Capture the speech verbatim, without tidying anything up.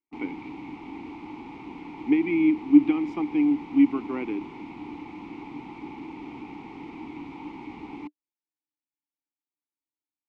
Maybe we've done something we've regretted.